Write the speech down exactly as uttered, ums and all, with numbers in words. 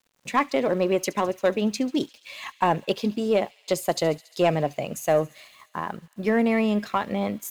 contracted, or maybe it's your pelvic floor being too weak. Um, it can be a, just such a gamut of things. So um, urinary incontinence,